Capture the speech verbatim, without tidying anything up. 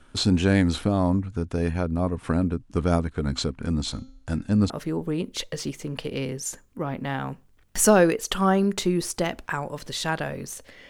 Saint James found that they had not a friend at the Vatican except Innocent. And Innocent of your reach as you think it is right now. So it's time to step out of the shadows.